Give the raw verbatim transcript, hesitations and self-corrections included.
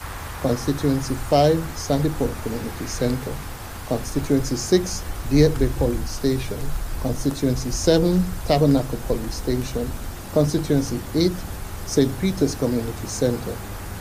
Constituency five, Sandyport Community Centre. Constituency six, Dieppe Bay Police Station. Constituency seven, Tabernacle Police Station. Constituency eight, Saint Peter's Community Centre.